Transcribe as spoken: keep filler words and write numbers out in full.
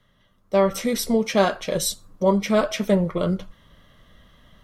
There are two small churches, one Church of England.